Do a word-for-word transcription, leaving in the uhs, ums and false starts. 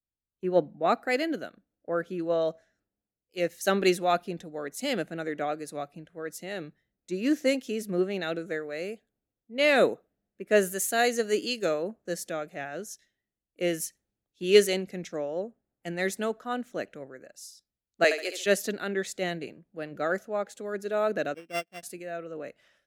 He will walk right into them. Or he will, if somebody's walking towards him, if another dog is walking towards him, do you think he's moving out of their way? No, because the size of the ego this dog has is he is in control and there's no conflict over this. Like, it's just an understanding. When Garth walks towards a dog, that other dog has to get out of the way.